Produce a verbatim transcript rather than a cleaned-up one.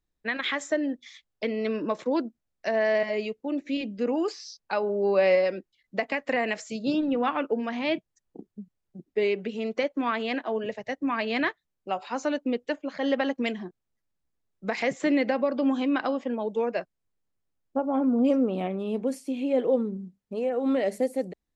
ان انا حاسه ان ان المفروض آه، يكون في دروس او آه، دكاتره نفسيين يوعوا الامهات ب- بهنتات معينه او لفتات معينه لو حصلت من الطفل خلي بالك منها. بحس ان ده برضو مهم قوي في الموضوع ده. طبعا مهم. يعني بصي، هي الام هي ام الاساس